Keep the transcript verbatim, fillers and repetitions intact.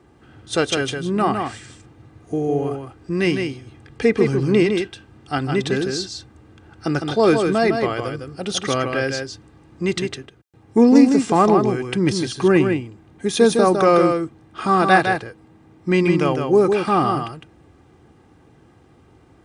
such as knife or knee. People who knit are knitters, and the clothes made by them are described as knitted. We'll leave the final word to Missus Green, who says they'll go hard at it, meaning they'll work hard